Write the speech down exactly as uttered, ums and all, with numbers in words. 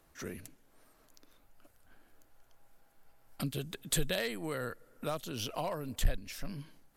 dream. And to, today we're, that is our intention